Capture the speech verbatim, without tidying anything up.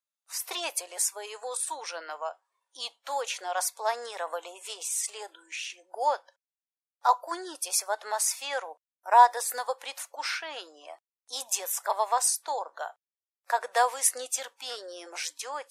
встретили своего суженого и точно распланировали весь следующий год, окунитесь в атмосферу радостного предвкушения и детского восторга, когда вы с нетерпением ждете,